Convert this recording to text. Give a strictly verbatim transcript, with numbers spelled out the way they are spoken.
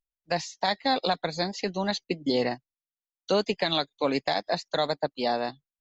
Destaca la presència d'una espitllera, tot i que en l'actualitat es troba tapiada.